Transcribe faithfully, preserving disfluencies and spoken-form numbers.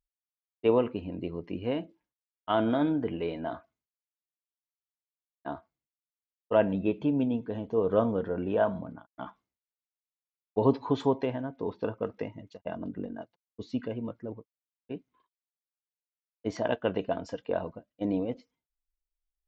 Table की हिंदी होती है आनंद लेना। थोड़ा निगेटिव मीनिंग कहें तो रंग रलिया मनाना। बहुत खुश होते हैं ना तो उस तरह करते हैं, चाहे आनंद लेना, तो खुशी का ही मतलब होता है। इशारा कर दे का आंसर क्या होगा। एनीवेज